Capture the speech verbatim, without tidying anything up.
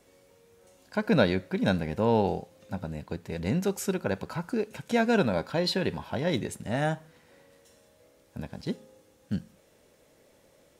書くのはゆっくりなんだけど、なんかねこうやって連続するからやっぱ書く書き上がるのが楷書よりも早いですね。こんな感じ。うん